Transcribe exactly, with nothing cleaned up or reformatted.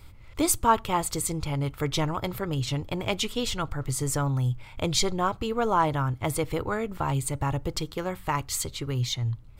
This podcast is intended for general information and educational purposes only and should not be relied on as if it were advice about a particular fact situation.